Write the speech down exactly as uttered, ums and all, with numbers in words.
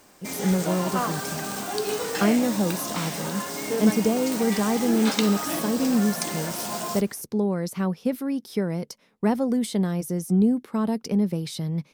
In the world of retail. I'm your host, Audrey, and today we're diving into an exciting use case that explores how Hivri Curate revolutionizes new product innovation